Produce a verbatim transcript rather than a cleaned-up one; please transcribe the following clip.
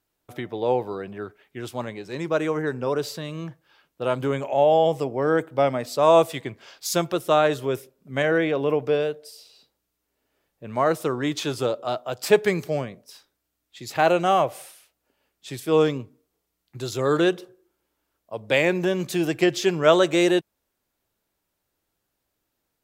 people over, and you're you're just wondering, is anybody over here noticing that I'm doing all the work by myself? You can sympathize with Mary a little bit. And Martha reaches a, a, a tipping point. She's had enough. She's feeling deserted, abandoned to the kitchen, relegated.